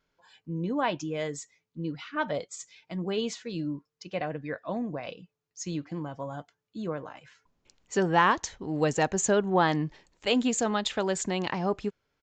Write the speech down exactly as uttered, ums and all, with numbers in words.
new ideas, new habits, and ways for you to get out of your own way so you can level up your life. So that was episode one. Thank you so much for listening. I hope you